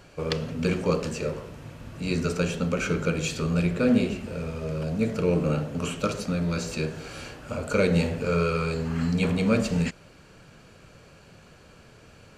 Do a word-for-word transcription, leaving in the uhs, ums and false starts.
Далеко от идеала. Есть достаточно большое количество нареканий. Некоторые органы государственной власти крайне невнимательны.